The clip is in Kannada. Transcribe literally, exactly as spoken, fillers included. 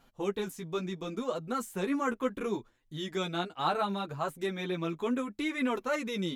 ಹೋಟೆಲ್ ಸಿಬ್ಬಂದಿ ಬಂದು ಅದ್ನ ಸರಿ ಮಾಡ್ಕೊಟ್ರು. ಈಗ ನಾನ್ ಆರಾಮಾಗ್ ಹಾಸ್ಗೆ ಮೇಲೆ ಮಲ್ಕೊಂಡು ಟಿವಿ ನೋಡ್ತಾ ಇದೀನಿ.